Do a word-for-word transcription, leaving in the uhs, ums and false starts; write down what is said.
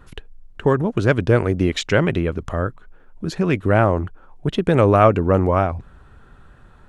Toward what was evidently the extremity of the park was hilly ground which had been allowed to run wild.